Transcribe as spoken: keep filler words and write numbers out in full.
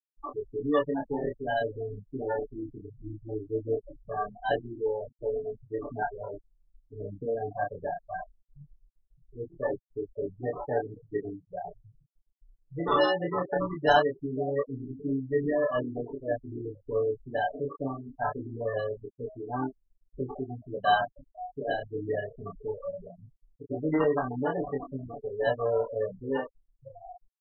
Okay, so you are going to say that in theoretically to the future visit from I do the whole this network and then go on top of that file. Looks like it's a Jet seven video job. Video video seven job if you go in between video all you basically have to do is go to that system, copy the the clip you want, paste it into the back to add the reaction report again. If the video is on another system like a Revo or a Blip,